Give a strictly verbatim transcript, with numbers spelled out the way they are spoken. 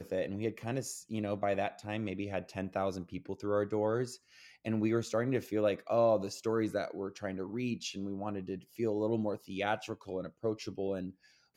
with it. And we had kind of, you know, by that time, maybe had ten thousand people through our doors. And we were starting to feel like, oh, the stories that we're trying to reach, and we wanted to feel a little more theatrical and approachable. And